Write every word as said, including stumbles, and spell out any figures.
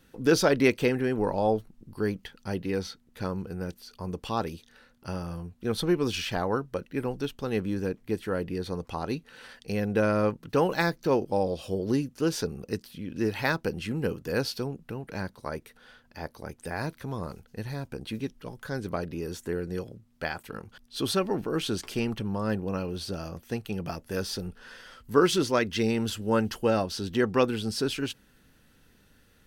This idea came to me where all great ideas come, and that's on the potty. Um, you know, some people just shower, but, you know, there's plenty of you that get your ideas on the potty. And uh, don't act all, all holy. Listen, it, it happens. You know this. Don't don't act like act like that. Come on. It happens. You get all kinds of ideas there in the old bathroom. So several verses came to mind when I was uh, thinking about this. And verses like James one twelve says, "Dear brothers and sisters,